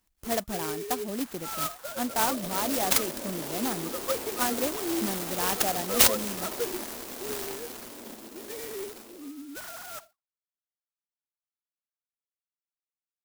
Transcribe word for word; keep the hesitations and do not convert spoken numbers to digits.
ಫಳಫಳ ಅಂತ ಹೊಳಿತಿರುತ್ತೆ ಅಂತ ಭಾರಿ ಆಸೆ ಇಟ್ಕೊಂಡಿದ್ದೆ ನಾನು. ಆದರೆ ನನಗೆ ಗ್ರಾಚಾರನೇ ಸರಿಯಿಲ್ಲ.